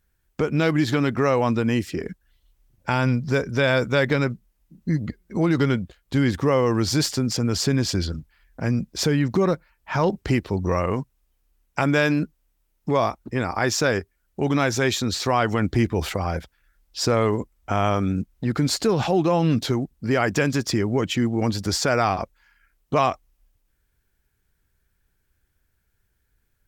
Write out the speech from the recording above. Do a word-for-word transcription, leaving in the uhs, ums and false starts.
but nobody's going to grow underneath you. And they're, they're going to, all you're going to do is grow a resistance and a cynicism. And so you've got to help people grow. And then, well, you know, I say organizations thrive when people thrive. So um, you can still hold on to the identity of what you wanted to set up, but